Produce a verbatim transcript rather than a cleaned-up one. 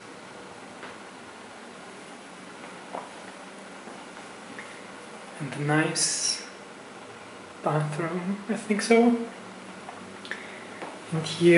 And a nice bathroom, I think so. And here